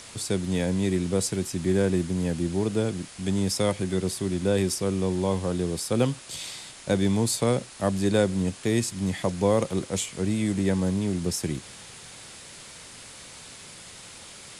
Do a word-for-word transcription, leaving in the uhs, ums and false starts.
موسى بن أمير البصرة بلال بن أبي بردة بن صاحب رسول الله صلى الله عليه وسلم أبي موسى عبد الله بن قيس بن حضار الأشعري اليماني البصري.